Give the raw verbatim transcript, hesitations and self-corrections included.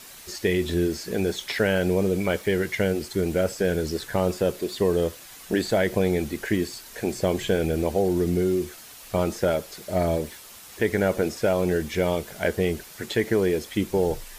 stages in this trend. One of the, my favorite trends to invest in is this concept of sort of recycling and decreased consumption, and the whole remove concept of picking up and selling your junk. I think particularly as people